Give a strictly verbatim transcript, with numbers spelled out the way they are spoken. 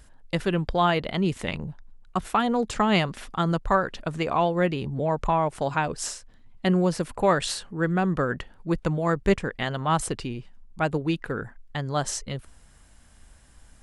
if it implied anything, a final triumph on the part of the already more powerful house, and was of course remembered with the more bitter animosity by the weaker and less influential.